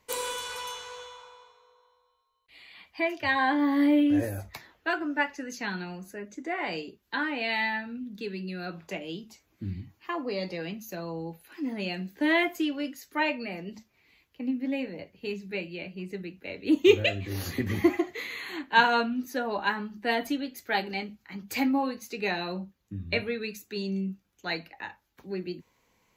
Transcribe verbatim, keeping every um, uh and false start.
Hey guys, yeah. Welcome back to the channel. So today I am giving you an update mm-hmm. how we are doing. So finally I'm thirty weeks pregnant. Can you believe it? He's big. Yeah, he's a big baby. Very big baby. um so I'm thirty weeks pregnant and ten more weeks to go. Mm-hmm. Every week's been like uh, we've been